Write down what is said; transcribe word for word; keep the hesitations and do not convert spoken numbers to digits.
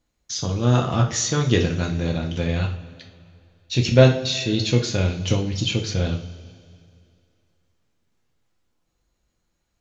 Sonra aksiyon gelir bende herhalde ya. Çünkü ben şeyi çok severim. John Wick'i çok severim.